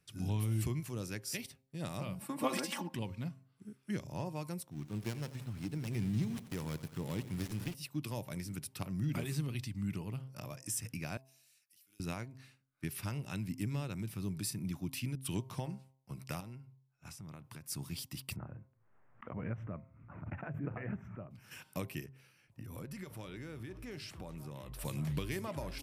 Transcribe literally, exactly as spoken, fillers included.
Zwei. Fünf oder sechs. Echt? Ja. ja. Fünf war richtig gut, glaube ich, ne? Ja, war ganz gut. Und wir haben natürlich noch jede Menge News hier heute für euch. Und wir sind richtig gut drauf. Eigentlich sind wir total müde. Eigentlich sind wir richtig müde, oder? Aber ist ja egal. Ich würde sagen, wir fangen an wie immer, damit wir so ein bisschen in die Routine zurückkommen. Und dann lassen wir das Brett so richtig knallen. Aber erst dann. Also erst dann. Okay. Die heutige Folge wird gesponsert von Bremer Baustellen.